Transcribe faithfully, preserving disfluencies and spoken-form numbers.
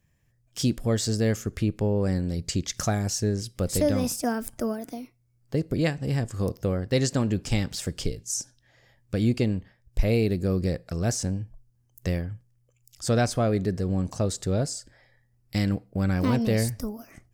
keep horses there for people, and they teach classes, but they so don't. So they still have Thor there? They Yeah, they have Thor. They just don't do camps for kids. But you can pay to go get a lesson there. So that's why we did the one close to us. And when I, I went there... Thor.